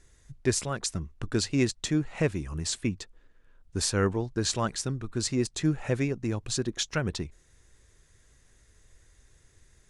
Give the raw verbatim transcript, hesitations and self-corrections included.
dislikes them because he is too heavy on his feet. The cerebral dislikes them because he is too heavy at the opposite extremity.